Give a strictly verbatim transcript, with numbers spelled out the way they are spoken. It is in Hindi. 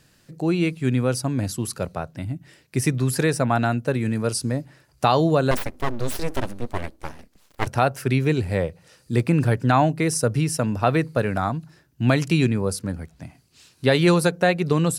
कोई एक यूनिवर्स हम महसूस कर पाते हैं, किसी दूसरे समानांतर यूनिवर्स में ताऊ वाला सेक्टर दूसरी तरफ भी पलटता है। अर्थात फ्री विल है, लेकिन घटनाओं के सभी संभावित परिणाम मल्टी यूनिवर्स में घटते हैं। या ये हो सकता है कि दोनों